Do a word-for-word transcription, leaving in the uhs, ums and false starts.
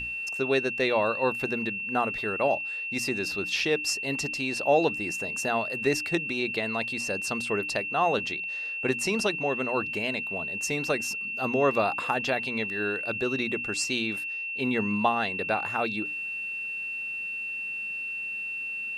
the way that they are, or for them to not appear at all. You see this with ships, entities, all of these things. Now, this could be, again, like you said, some sort of technology, but it seems like more of an organic one. It seems like a more of a hijacking of your ability to perceive in your mind about how you